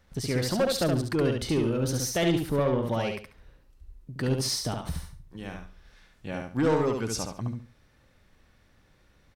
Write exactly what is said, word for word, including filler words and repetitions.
this year. So much stuff was good too. It was a steady flow of like good stuff. Yeah, yeah, real, real good stuff. I'm